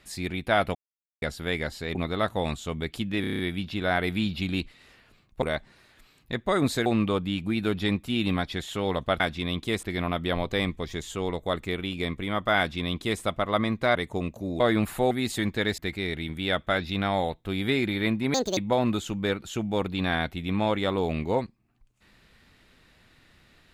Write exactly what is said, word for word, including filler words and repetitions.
irritato. Las Vegas è uno della Consob, chi deve vigilare vigili. E poi un secondo di Guido Gentili, ma c'è solo a pagina, inchieste che non abbiamo tempo, c'è solo qualche riga in prima pagina, inchiesta parlamentare con cui poi un fovizio interessante che rinvia a pagina otto, i veri rendimenti dei bond subordinati di Moria Longo.